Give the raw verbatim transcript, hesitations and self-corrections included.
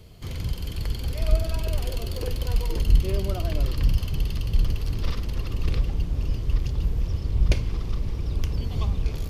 Kaya muna kayo namin.